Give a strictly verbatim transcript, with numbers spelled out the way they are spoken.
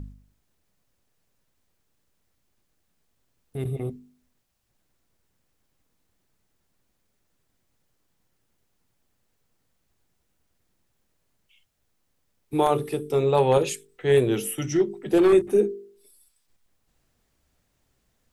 Hı hı. Marketten lavaş, peynir, sucuk. Bir de neydi?